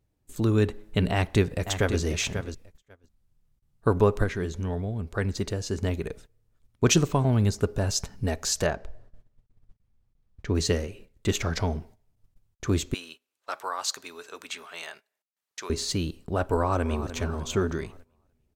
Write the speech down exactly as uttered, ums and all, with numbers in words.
fluid and active extravasation. Active Her blood pressure is normal and pregnancy test is negative. Which of the following is the best next step? Choice A, discharge home. Choice B, laparoscopy with O B G Y N. Choice C, laparotomy with general surgery.